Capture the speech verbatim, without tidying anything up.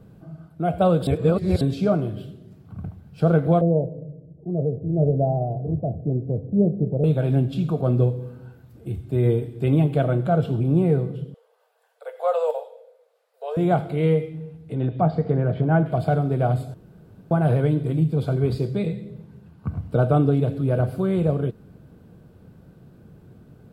no ha estado de exenciones. Yo recuerdo unos vecinos de la ruta ciento siete, por ahí, que eran chicos, cuando este, tenían que arrancar sus viñedos. Recuerdo bodegas que en el pase generacional pasaron de las juanas de veinte litros al B S P, tratando de ir a estudiar afuera.